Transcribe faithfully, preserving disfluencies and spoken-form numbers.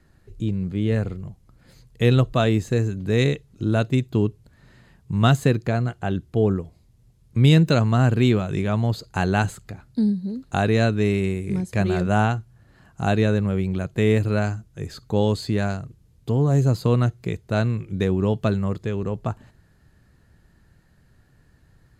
invierno en los países de latitud más cercana al polo. Mientras más arriba, digamos Alaska, uh-huh. área de más Canadá, frío. Área de Nueva Inglaterra, Escocia, todas esas zonas que están de Europa, al norte de Europa,